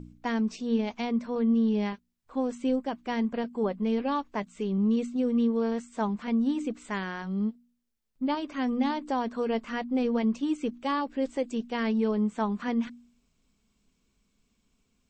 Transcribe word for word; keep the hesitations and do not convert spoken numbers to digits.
ตามเชียร์แอนโทเนียโคซิลกับการประกวดในรอบตัดสิน Miss Universe สองพันยี่สิบสาม ได้ทางหน้าจอโทรทัศน์ในวันที่สิบเก้าพฤศจิกายนสองพัน